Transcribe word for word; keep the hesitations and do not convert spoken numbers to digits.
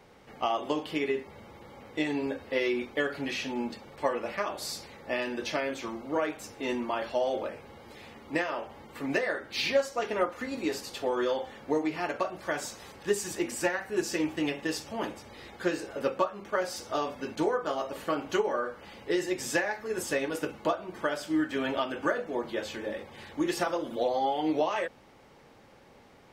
uh, located in a air-conditioned part of the house, and the chimes are right in my hallway. Now, from there, just like in our previous tutorial where we had a button press, this is exactly the same thing at this point, because the button press of the doorbell at the front door is exactly the same as the button press we were doing on the breadboard yesterday. We just have a long wire